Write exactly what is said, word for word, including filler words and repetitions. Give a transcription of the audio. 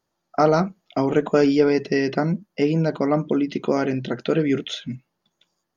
Hala, aurreko hilabeteetan egindako lan politikoaren traktore bihurtu zen.